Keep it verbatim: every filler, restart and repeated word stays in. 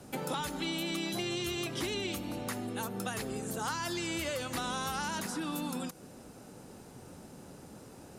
Pamiliki na banizalie ma